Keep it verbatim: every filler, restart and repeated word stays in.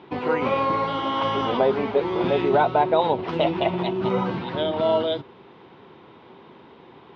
Tree. We may be, we may be right back on them.